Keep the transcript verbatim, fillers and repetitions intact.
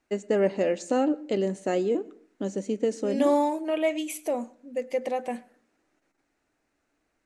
Es The Rehearsal, el ensayo. No sé si te suena. No, no la he visto. ¿De qué trata?